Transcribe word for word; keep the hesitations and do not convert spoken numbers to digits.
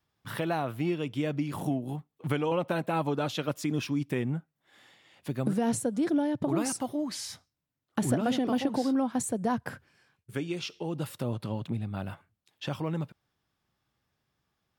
חיל האוויר הגיע באיחור, ולא נתן את העבודה שרצינו שהוא ייתן. וגם... והסדיר לא היה פרוס. הוא לא היה פרוס. הס... לא מה, ש... היה מה פרוס. שקוראים לו הסדק. ויש עוד הפתעות רעות מלמעלה, שאנחנו לא נמפה.